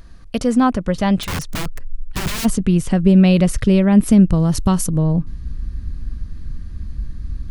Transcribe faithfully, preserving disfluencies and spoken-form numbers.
It is not a pretentious book, and the recipes have been made as clear and simple as possible.